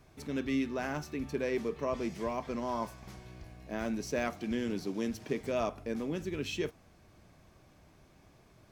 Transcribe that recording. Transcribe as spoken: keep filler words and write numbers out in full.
It's going to be lasting today, but probably dropping off and this afternoon as the winds pick up, and the winds are going to shift.